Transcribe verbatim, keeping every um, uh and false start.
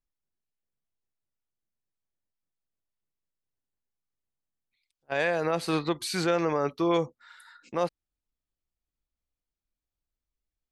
Ah, é, nossa, eu tô precisando, mano. Tô. Nossa,